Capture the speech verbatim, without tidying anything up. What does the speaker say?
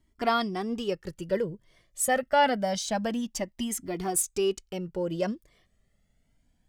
ಕ್ರಾ ನಂದಿಯ ಕೃತಿಗಳು ಸರ್ಕಾರದ ಶಬರಿ ಛತ್ತೀಸ್‌ಗಢ ಸ್ಟೇಟ್ ಎಂಪೋರಿಯಂ,